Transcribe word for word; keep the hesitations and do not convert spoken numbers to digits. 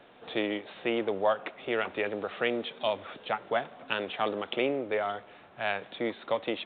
to see the work here at the Edinburgh Fringe of Jack Webb and Charlotte McLean. They are uh, two Scottish